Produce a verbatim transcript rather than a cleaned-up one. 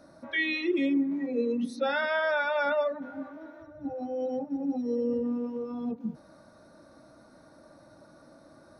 ساهون